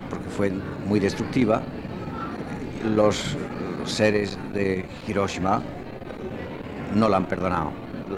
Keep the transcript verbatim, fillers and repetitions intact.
porque fue muy destructiva. Los seres de Hiroshima no la han perdonado.